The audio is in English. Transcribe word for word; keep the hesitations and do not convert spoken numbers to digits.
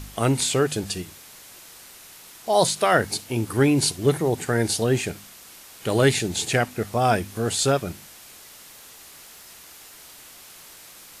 uncertainty. All starts in Green's literal translation, Galatians chapter five, verse seven.